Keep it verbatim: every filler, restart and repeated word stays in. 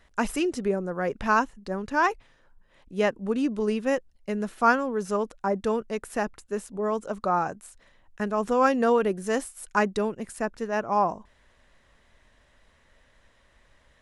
I seem to be on the right path, don't I? Yet, would you believe it? In the final result, I don't accept this world of gods. And although I know it exists, I don't accept it at all.